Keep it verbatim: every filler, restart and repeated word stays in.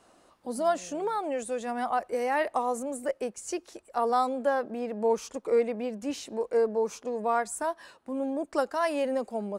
O zaman şunu mu anlıyoruz hocam? Yani eğer ağzımızda eksik alanda bir boşluk, öyle bir diş boşluğu varsa bunun mutlaka yerine konması